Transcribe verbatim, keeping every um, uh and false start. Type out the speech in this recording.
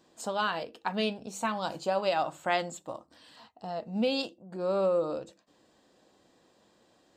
to like. I mean, you sound like Joey out of Friends, but uh, meat good.